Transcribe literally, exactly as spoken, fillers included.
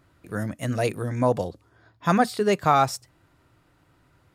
Lightroom in Lightroom Mobile. How much do they cost?